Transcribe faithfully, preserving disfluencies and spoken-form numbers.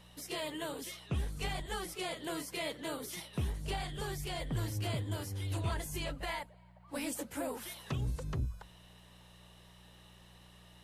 Get loose, get loose, get loose, get loose, get loose, get loose, get loose. You wanna see a bad? Well, here's the proof.